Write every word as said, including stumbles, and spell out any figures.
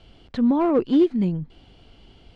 Tomorrow evening.